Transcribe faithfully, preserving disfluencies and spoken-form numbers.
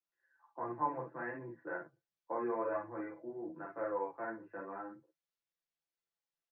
آنها مطمئن نیستند آیا آدم‌های خوب نفر آخر می‌شوند.